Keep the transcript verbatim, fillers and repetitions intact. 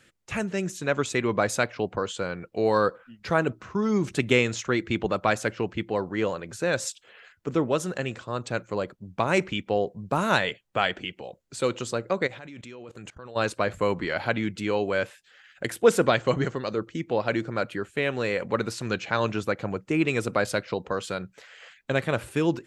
ten things to never say to a bisexual person, or trying to prove to gay and straight people that bisexual people are real and exist. But there wasn't any content for like bi people by bi people. So it's just like, okay, how do you deal with internalized biphobia? How do you deal with explicit biphobia from other people? How do you come out to your family? What are the, some of the challenges that come with dating as a bisexual person? And I kind of filled